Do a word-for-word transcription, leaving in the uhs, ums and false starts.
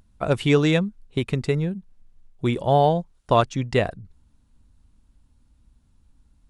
of helium, he continued. We all thought you dead.